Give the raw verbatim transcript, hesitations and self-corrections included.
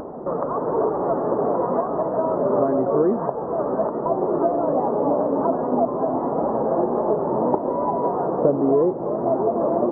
ninety-three. seventy-eight.